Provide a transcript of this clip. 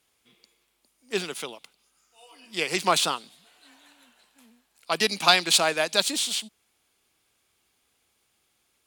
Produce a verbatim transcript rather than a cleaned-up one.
Isn't it, Philip? Yeah, he's my son. I didn't pay him to say that. That's just